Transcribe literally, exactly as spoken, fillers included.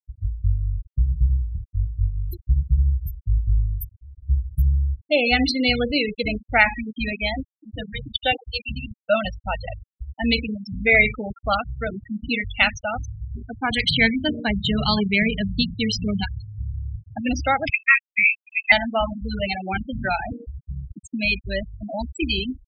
Hey, I'm Janae Ledoux, getting crafty with you again with the Written Struggle D V D bonus project. I'm making this very cool clock from computer cast-offs, a project shared with us by Joe Oliveri of geek gear store dot com. I'm going to start with that involves gluing and I want it to dry. It's made with an old C D,